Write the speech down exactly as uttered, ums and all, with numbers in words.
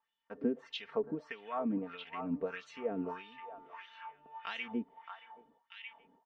atât ce făcuse oamenilor din împărăția lui, a ridicat